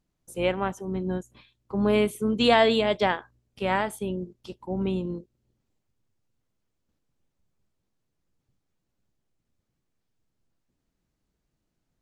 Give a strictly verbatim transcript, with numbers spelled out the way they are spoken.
Ser más o menos cómo es un día a día allá, qué hacen, qué comen.